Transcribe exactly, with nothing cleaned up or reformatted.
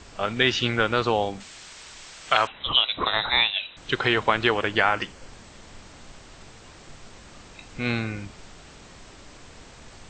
呃内心的那种啊、呃、就可以缓解我的压力。嗯。